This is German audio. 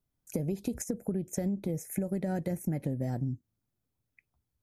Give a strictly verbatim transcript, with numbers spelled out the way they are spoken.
der wichtigste Produzent des Florida Death Metal werden.